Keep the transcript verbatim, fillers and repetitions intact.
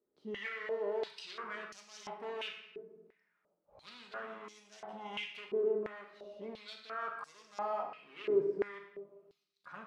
気を清めたまいて、本来なきところの新型コロナウイルス